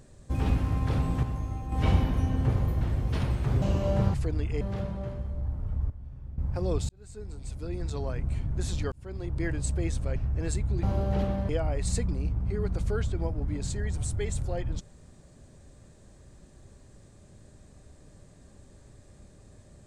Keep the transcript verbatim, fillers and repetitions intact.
Friendly. Hello, citizens and civilians alike. This is your friendly bearded space fight, and is equally A I Signy, here with the first in what will be a series of space flight and